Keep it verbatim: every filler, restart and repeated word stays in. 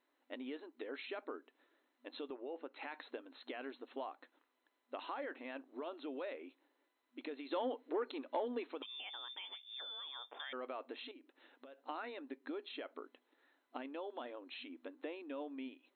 and he isn't their shepherd. And so the wolf attacks them and scatters the flock. The hired hand runs away because he's working only for the about the sheep. But I am the good shepherd. I know my own sheep, and they know me.